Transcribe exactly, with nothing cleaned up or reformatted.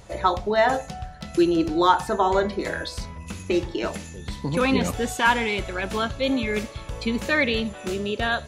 help with. We need lots of volunteers. Thank you. Join us this Saturday at the Red Bluff Vineyard, two thirty. We meet up.